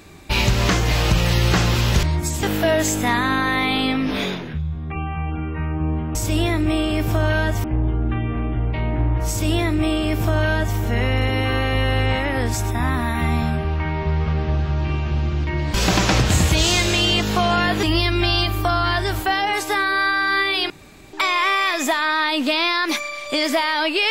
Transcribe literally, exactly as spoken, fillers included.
It's the first time seeing me for the, seeing me for the first time. Seeing me for, seeing me for the first time as I am is how you